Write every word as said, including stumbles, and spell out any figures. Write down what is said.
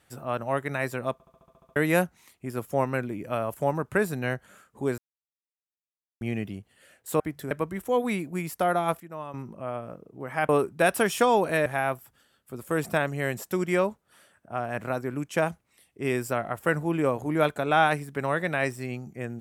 an organizer up area. He's a formerly uh, former prisoner who is community. So, but before we we start off, you know, um, uh, we're happy. That's our show. And have for the first time here in studio uh, at Radio Lucha is our, our friend Julio Julio Alcalá. He's been organizing in